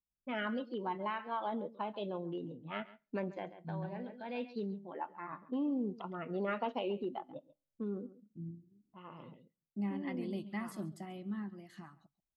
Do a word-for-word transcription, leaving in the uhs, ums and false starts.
น้ำไม่กี่วันรากงอกแล้วหนูค่อยไปลงดินอย่างเงี้ยมันจะโตอืแล้วหนูก็มได้กินโหระพาอืมประมาณนี้นะก็ใช้วิธีแบบเนี้ยอืมอืมใช่อืงานอมดิเรกน่าค่ะ สนใจมากเลยค่ะ